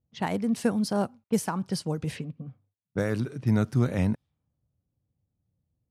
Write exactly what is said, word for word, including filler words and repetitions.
entscheidend für unser gesamtes Wohlbefinden. Weil die Natur ein